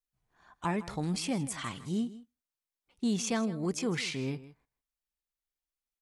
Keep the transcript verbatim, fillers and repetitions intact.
儿童炫彩衣，异乡无旧时。